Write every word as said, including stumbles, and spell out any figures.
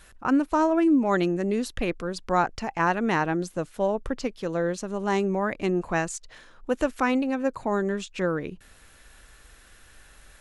On the following morning, the newspapers brought to Adam Adams the full particulars of the Langmore inquest with the finding of the coroner's jury.